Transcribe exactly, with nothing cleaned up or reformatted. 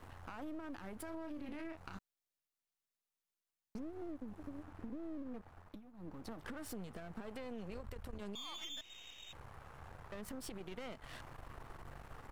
아이만 알장어 일 위를 아... 음... 이용한 거죠? 그렇습니다. 바이든 미국 대통령이 삼십일 일에